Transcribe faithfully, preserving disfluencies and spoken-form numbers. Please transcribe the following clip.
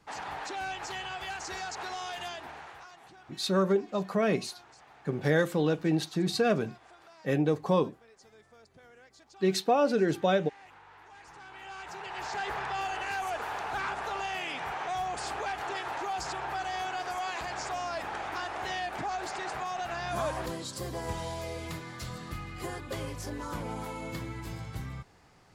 Servant of Christ. Compare Philippians two seven. End of quote. The Expositor's Bible. Today could be tomorrow.